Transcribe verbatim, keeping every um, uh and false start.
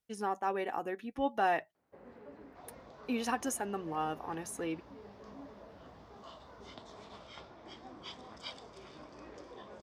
She's not that way to other people, but you just have to send them love, honestly.